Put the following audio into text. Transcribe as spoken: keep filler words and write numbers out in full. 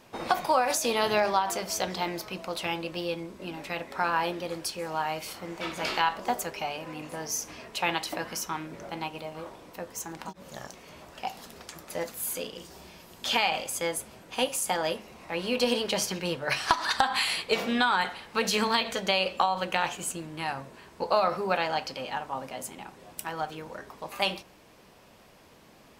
Of course, you know, there are lots of sometimes people trying to be in, you know, try to pry and get into your life and things like that, but that's okay. I mean, those, try not to focus on the negative, focus on the positive. Yeah. Okay, let's see. Kay says, hey, Sally, are you dating Justin Bieber? If not, would you like to date all the guys you know? Or who would I like to date out of all the guys I know? I love your work. Well, thank you.